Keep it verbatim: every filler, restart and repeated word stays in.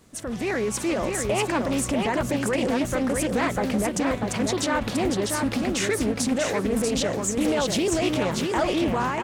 from various fields, various and companies can and benefit companies greatly from this event by connecting with potential job candidates who can contribute to their organizations. Email G Laycam, L E Y